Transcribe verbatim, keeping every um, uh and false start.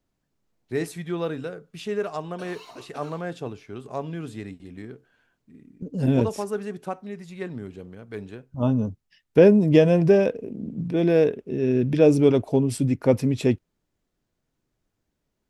Reels videolarıyla bir şeyleri anlamaya şey anlamaya çalışıyoruz. Anlıyoruz yeri geliyor. Ee, O da Evet. fazla bize bir tatmin edici gelmiyor hocam ya bence. Aynen. Ben genelde böyle e, biraz böyle konusu dikkatimi çek